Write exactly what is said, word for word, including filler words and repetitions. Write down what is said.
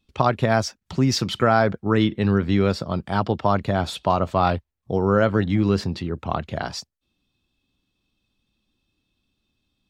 podcasts, please subscribe, rate, and review us on Apple Podcasts, Spotify, or wherever you listen to your podcast.